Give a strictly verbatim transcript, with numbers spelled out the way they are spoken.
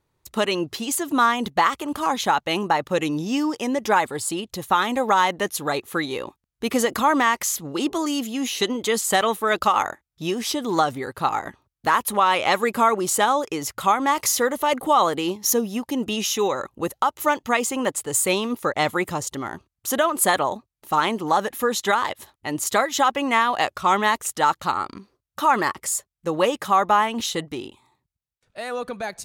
Putting peace of mind back in car shopping by putting you in the driver's seat to find a ride that's right for you. Because at CarMax, we believe you shouldn't just settle for a car. You should love your car. That's why every car we sell is CarMax certified quality, so you can be sure with upfront pricing that's the same for every customer. So don't settle. Find love at first drive and start shopping now at CarMax dot com. CarMax, the way car buying should be. And welcome back to